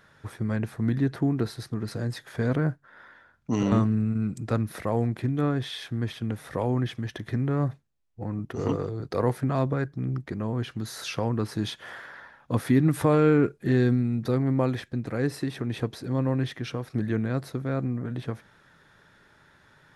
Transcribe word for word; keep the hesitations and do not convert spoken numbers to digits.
für meine Familie tun. Das ist nur das einzig Faire. Mhm. Ähm, dann Frauen, Kinder. Ich möchte eine Frau und ich möchte Kinder und Mhm. äh, daraufhin arbeiten. Genau, ich muss schauen, dass ich auf jeden Fall, ähm, sagen wir mal, ich bin dreißig und ich habe es immer noch nicht geschafft, Millionär zu werden. Will ich auf